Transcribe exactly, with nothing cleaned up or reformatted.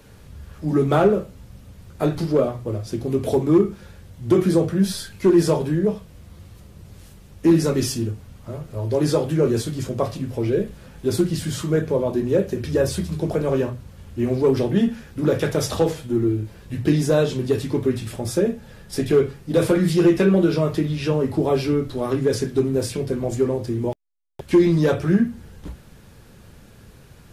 où le mal a le pouvoir. Voilà, c'est qu'on ne promeut de plus en plus que les ordures et les imbéciles. Hein. Alors dans les ordures, il y a ceux qui font partie du projet, il y a ceux qui se soumettent pour avoir des miettes, et puis il y a ceux qui ne comprennent rien. Et on voit aujourd'hui, d'où la catastrophe de le, du paysage médiatico-politique français, c'est qu'il a fallu virer tellement de gens intelligents et courageux pour arriver à cette domination tellement violente et immorale qu'il n'y a plus